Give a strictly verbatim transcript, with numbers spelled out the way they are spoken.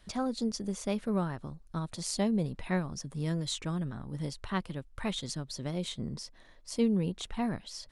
Intelligence of the safe arrival, after so many perils of the young astronomer with his packet of precious observations, soon reached Paris,